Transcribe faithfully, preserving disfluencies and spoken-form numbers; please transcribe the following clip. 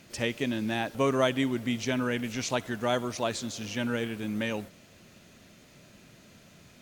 taken, and that voter I D would be generated just like your driver's license is generated and mailed.